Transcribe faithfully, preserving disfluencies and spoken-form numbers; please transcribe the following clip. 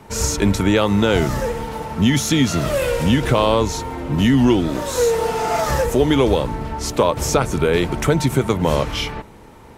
Into the unknown. New season, new cars, new rules. Formula One starts Saturday, the twenty-fifth of March.